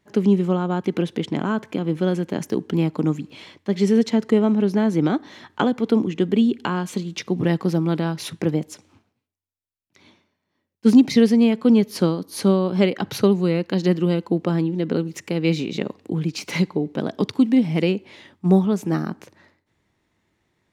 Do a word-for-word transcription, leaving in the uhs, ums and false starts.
to v ní vyvolává ty prospěšné látky a vy vylezete a jste úplně jako nový. Takže ze začátku je vám hrozná zima, ale potom už dobrý a srdíčko bude jako za mladá super věc. To zní přirozeně jako něco, co Harry absolvuje každé druhé koupání v Nebelvícké věži, že jo? Uhličité koupele. Odkud by Harry mohl znát,